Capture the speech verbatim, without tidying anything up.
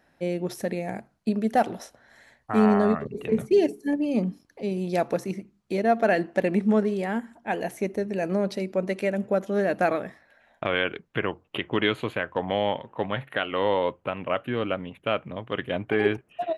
me gustaría invitarlos. Y mi novio Ah, me dice, entiendo. sí, está bien. Y ya, pues, y, y era para el, para el mismo día, a las siete de la noche, y ponte que eran cuatro de la tarde. A ver, pero qué curioso, o sea, cómo, cómo escaló tan rápido la amistad, ¿no? Porque antes